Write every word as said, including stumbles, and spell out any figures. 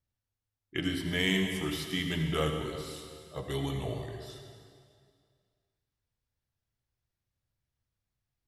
It is named for Stephen Douglas of Illinois.